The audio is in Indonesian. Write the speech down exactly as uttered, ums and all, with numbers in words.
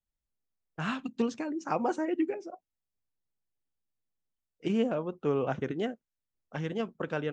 Ah, betul sekali, sama saya juga, Sa. Iya, betul. Akhirnya akhirnya perkalian